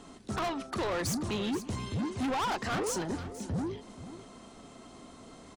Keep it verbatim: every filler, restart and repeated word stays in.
Of course, B. You are a consonant.